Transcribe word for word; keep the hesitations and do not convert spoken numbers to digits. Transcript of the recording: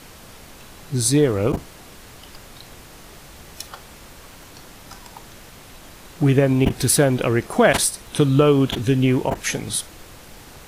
zero. We then need to send a request to load the new options.